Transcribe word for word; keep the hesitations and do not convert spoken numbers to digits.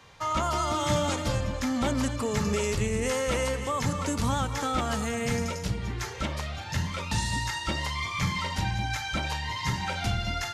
मन को मेरे बहुत भाता है,